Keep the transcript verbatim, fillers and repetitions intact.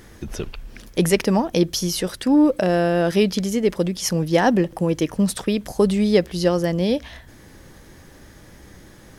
Exactement, et puis surtout euh, réutiliser des produits qui sont viables, qui ont été construits, produits il y a plusieurs années.